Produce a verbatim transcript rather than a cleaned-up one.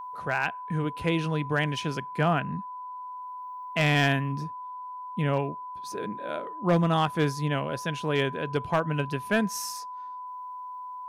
Democrat who occasionally brandishes a gun. And, you know, uh, Romanoff is, you know, essentially a, a Department of Defense